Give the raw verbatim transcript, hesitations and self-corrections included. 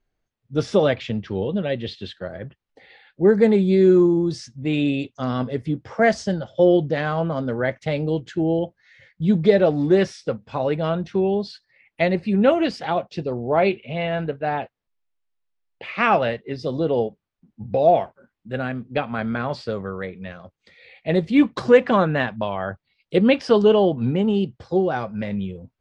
the selection tool that I just described. We're going to use the, um, if you press and hold down on the rectangle tool, you get a list of polygon tools. And if you notice out to the right hand of that palette is a little bar that I'm got my mouse over right now. And if you click on that bar, it makes a little mini pull-out menu